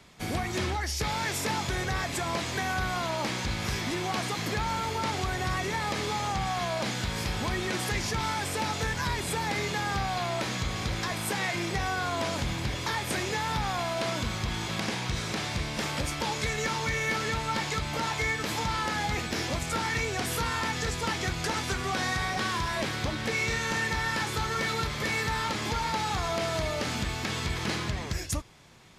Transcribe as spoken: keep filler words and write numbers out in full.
When you are sure something I don't know, you are so pure when I am low. When you say sure something I say no, I say no, I say no. A smoke in your ear, you're like a dragonfly. I'm starting your side just like a constant red eye. I'm being an ass, I really be that proud. So